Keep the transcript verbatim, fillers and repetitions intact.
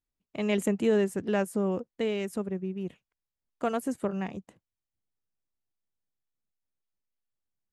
en el sentido de, so- la so- de sobrevivir. ¿Conoces Fortnite?